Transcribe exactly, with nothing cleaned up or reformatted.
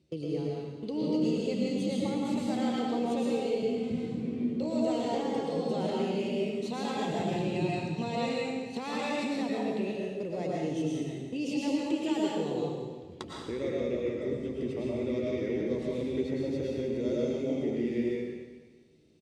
लिया। दूध घी के पीछे पाँच सौ करा तो पाँच सौ ले, दो हजार तो दो हजार ले, सारा घर लिया हमारे सारे छीना बेटे करवा दिए। इसने उल्टी क्या देखो तेरा घर का जो किसान आजादी है वो फसल के समय से ज्यादा लोगों के लिए